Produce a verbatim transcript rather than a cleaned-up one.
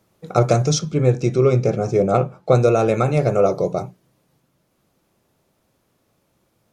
Alcanzó su primer título internacional cuando la Alemania ganó la copa.